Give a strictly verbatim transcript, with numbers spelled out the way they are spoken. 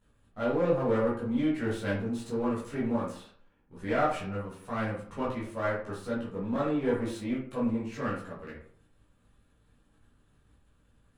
I will, however, commute your sentence to one of three months, with the option of a fine of twenty-five percent of the money you have received from the insurance company.